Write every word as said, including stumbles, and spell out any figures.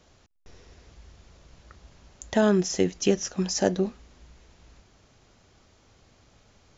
танцы в детском саду